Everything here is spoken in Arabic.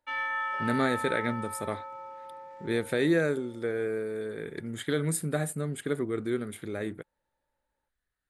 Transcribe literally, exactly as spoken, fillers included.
انما هي فرقه جامده بصراحه. فهي ال- المشكله الموسم ده، حاسس ان هو المشكله في جوارديولا مش في اللعيبه.